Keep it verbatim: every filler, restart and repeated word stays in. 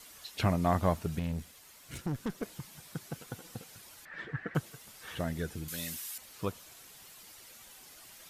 Just trying to knock off the bean. Try and get to the bean. Flick.